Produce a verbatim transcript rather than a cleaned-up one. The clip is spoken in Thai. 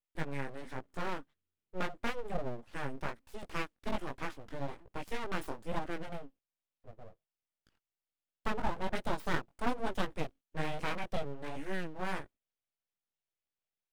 ทำงานนะครับก็มันตั้งอยู่ห่างจากที่พักที่หอพักของเธอไปแค่ประมาณสองกิโลเท่านั้นเองตำรวจไปตรวจสอบกล้องวงจรปิดในร้านไอติมในห้างว่า